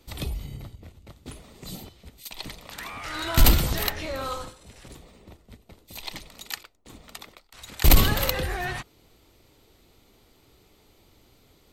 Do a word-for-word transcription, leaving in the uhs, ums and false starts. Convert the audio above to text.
Monster kill.